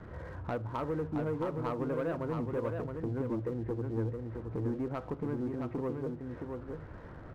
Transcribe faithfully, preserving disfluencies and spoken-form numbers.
আর ভাগ হলে কি হয়, ভাগ হলে পরে আমাদের নিচে বসে, আমাদের দুইটা নিচে বসে যাবে। দুই দিয়ে ভাগ করতে হলে দুই নিচে বসবে, নিচে বসবে।